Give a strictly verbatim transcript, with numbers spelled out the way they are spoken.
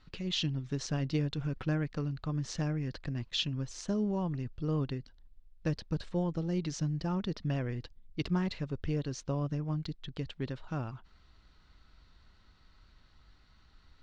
The of this idea to her clerical and commissariat connection was so warmly applauded, that but for the lady's undoubted merit, it might have appeared as though they wanted to get rid of her.